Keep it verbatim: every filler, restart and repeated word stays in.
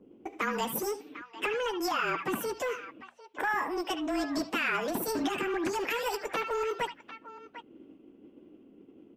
Tahu gak sih? Kamu lagi apa sih tuh? Kok ngikat duit di tali sih? Gak, kamu diam, ayo ikut aku ngumpet.